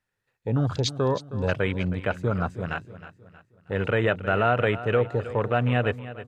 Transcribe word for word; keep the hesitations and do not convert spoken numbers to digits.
en un gesto de reivindicación nacional. El rey Abdalá reiteró que Jordania